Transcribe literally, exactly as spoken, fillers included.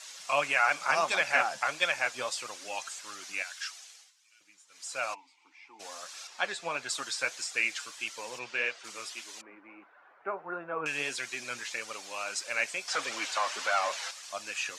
Oh yeah, I'm, I'm oh gonna have God. I'm gonna have y'all sort of walk through the actual movies themselves for sure. I just wanted to sort of set the stage for people a little bit, for those people who maybe don't really know what it is or didn't understand what it was. And I think something we've talked about on this show